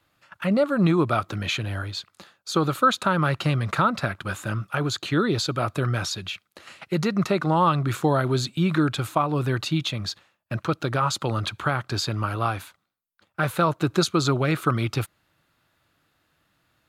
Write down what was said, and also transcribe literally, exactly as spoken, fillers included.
I never knew about the missionaries, so the first time I came in contact with them, I was curious about their message. It didn't take long before I was eager to follow their teachings and put the gospel into practice in my life. I felt that this was a way for me to